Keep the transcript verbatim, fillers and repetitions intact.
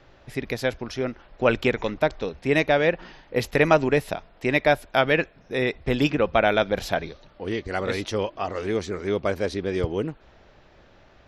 decir que sea expulsión cualquier contacto. Tiene que haber extrema dureza, tiene que haber eh, peligro para el adversario. Oye, ¿qué le habrá es... dicho a Rodrigo? Si Rodrigo parece así medio bueno.